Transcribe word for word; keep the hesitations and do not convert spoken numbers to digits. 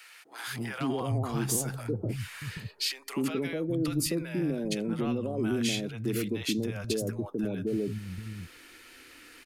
Eram o angoasă. Și într-un fel că cu toții ne, în general, lumea își redefinește aceste modele